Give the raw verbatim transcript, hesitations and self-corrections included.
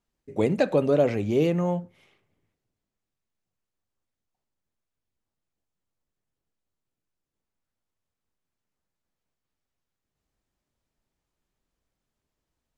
¿Cuenta cuando era relleno?